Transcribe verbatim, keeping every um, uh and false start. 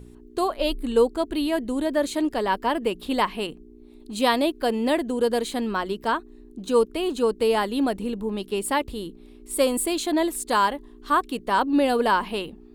तो एक लोकप्रिय दूरदर्शन कलाकार देखील आहे, ज्याने कन्नड दूरदर्शन मालिका 'जोते जोतेयाली' मधील भूमिकेसाठी 'सेन्सेशनल स्टार' हा किताब मिळवला आहे.